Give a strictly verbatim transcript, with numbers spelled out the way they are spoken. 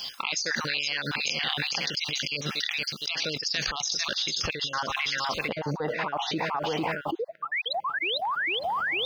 I certainly am. I am. I have to be in my dreams. Definitely the steadfast is what she's putting out right now. But again, with how she, how she, how